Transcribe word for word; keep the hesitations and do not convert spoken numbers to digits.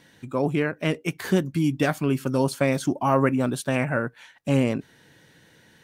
go here, and it could be definitely for those fans who already understand her and